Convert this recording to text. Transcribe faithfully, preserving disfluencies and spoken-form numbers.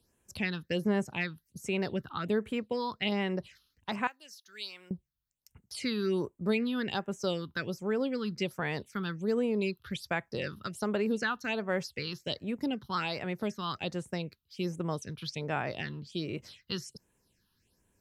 kind of business. I've seen it with other people. And I had this dream to bring you an episode that was really, really different from a really unique perspective of somebody who's outside of our space that you can apply. I mean, first of all, I just think he's the most interesting guy, and he is